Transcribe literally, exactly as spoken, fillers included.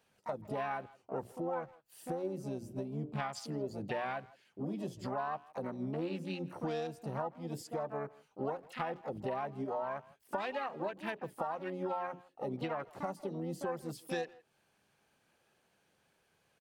of dad, or four phases that you pass through as a dad, we just dropped an amazing quiz to help you discover what type of dad you are, find out what type of father you are, and get our custom resources fit